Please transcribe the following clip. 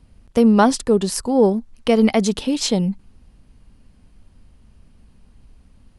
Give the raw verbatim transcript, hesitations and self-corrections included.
They must go to school, get an education.